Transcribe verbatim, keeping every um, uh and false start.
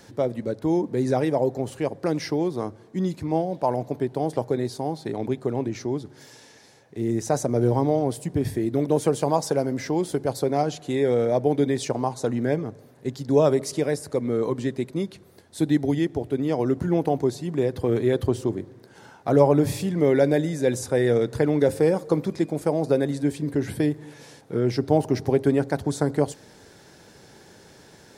Pas du bateau, ben ils arrivent à reconstruire plein de choses uniquement par leurs compétences, leurs connaissances et en bricolant des choses. Et ça, ça m'avait vraiment stupéfait. Et donc dans Seul sur Mars, c'est la même chose, ce personnage qui est euh, abandonné sur Mars à lui-même et qui doit, avec ce qui reste comme euh, objet technique, se débrouiller pour tenir le plus longtemps possible et être, et être sauvé. Alors le film, l'analyse, elle serait euh, très longue à faire. Comme toutes les conférences d'analyse de film que je fais, euh, je pense que je pourrais tenir quatre ou cinq heures.